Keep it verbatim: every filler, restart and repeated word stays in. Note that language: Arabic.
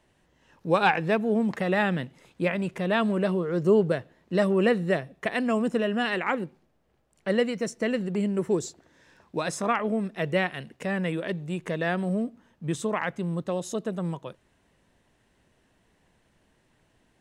وأعذبهم كلاما، يعني كلام له عذوبة له لذة كأنه مثل الماء العذب الذي تستلذ به النفوس. وأسرعهم أداء، كان يؤدي كلامه بسرعة متوسطة مقبولة.